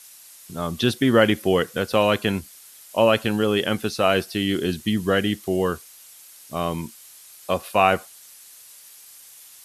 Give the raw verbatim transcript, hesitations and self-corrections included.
Um, just be ready for it. That's all I can, all I can really emphasize to you is be ready for um, a five